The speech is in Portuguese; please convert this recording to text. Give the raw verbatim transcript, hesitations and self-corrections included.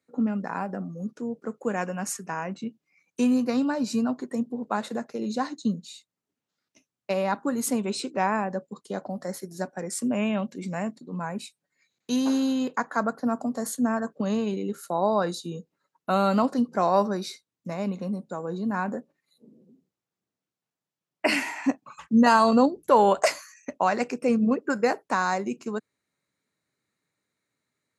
recomendada, muito procurada na cidade, e ninguém imagina o que tem por baixo daqueles jardins. É, a polícia é investigada porque acontecem desaparecimentos, né, tudo mais, e acaba que não acontece nada com ele, ele foge, uh, não tem provas, né, ninguém tem provas de nada. Não, não tô. Olha que tem muito detalhe que você